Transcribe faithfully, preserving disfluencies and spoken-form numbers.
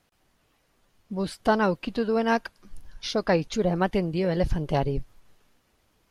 Buztana ukitu duenak soka itxura ematen dio elefanteari.